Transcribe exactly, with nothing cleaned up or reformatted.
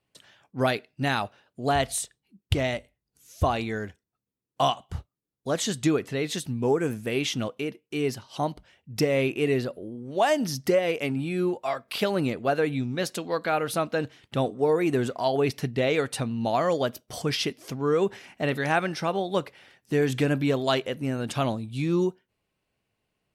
Right. Now, let's get fired up. Let's just do it. Today's just motivational. It is hump day. It is Wednesday, and you are killing it. Whether you missed a workout or something, don't worry. There's always today or tomorrow. Let's push it through. And if you're having trouble, look, there's going to be a light at the end of the tunnel. You